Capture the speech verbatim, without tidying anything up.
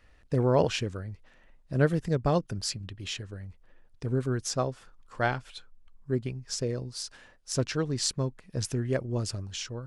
They were all shivering, and everything about them seemed to be shivering. The river itself, craft, rigging, sails, such early smoke as there yet was on the shore.